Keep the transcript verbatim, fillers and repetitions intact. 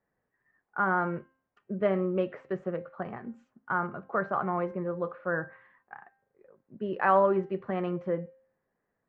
um, then make specific plans. Um, of course, I'm always going to look for, uh, be, I'll always be planning to